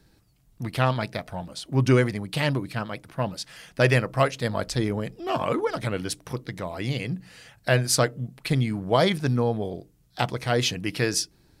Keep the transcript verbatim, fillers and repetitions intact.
We can't make that promise. We'll do everything we can, but we can't make the promise. They then approached M I T and went, no, we're not going to just put the guy in. And it's like, can you waive the normal application? Because